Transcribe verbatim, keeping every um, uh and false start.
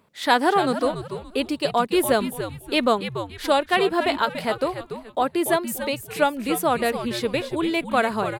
সাধারণত এটিকে অটিজম এবং সরকারীভাবে আখ্যাত অটিজম স্পেকট্রাম ডিসঅর্ডার হিসেবে উল্লেখ করা হয়।